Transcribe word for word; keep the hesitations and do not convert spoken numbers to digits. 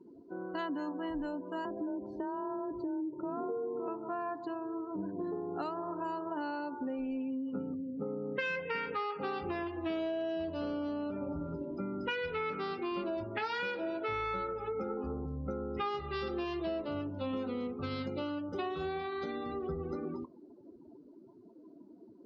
and a window that looks out on Corcovado. Oh, how lovely.